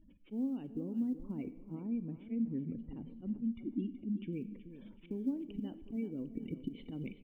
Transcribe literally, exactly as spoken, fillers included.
Before I blow my pipe, I and my friends must have something to eat and drink, for one cannot play well with an empty stomach.